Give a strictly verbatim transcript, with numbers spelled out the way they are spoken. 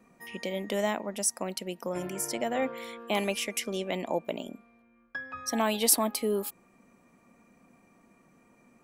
If you didn't do that, we're just going to be gluing these together, and make sure to leave an opening. So now you just want to